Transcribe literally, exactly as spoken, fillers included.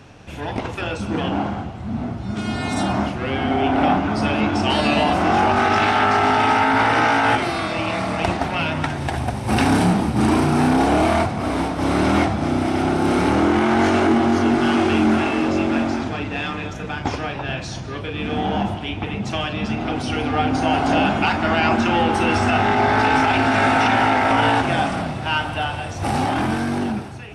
from the first run. Through he comes, and it's on and off the shot as he has the green flag. As he makes his way down into the back straight there, scrubbing it all off, keeping it tidy as he comes through the roadside turn, back around towards us. Uh,